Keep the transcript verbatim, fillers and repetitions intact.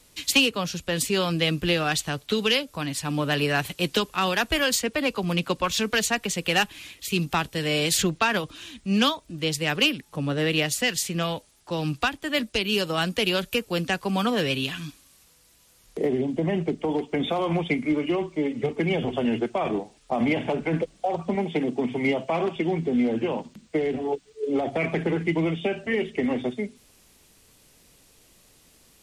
Sigue con suspensión de empleo hasta octubre, con esa modalidad E T O P ahora, pero el SEPE le comunicó por sorpresa que se queda sin parte de su paro. No desde abril, como debería ser, sino con parte del periodo anterior que cuenta como no deberían. Evidentemente, todos pensábamos, incluido yo, que yo tenía dos años de paro. A mí hasta el treinta de marzo no se me consumía paro según tenía yo. Pero la carta que recibo del SEPE es que no es así.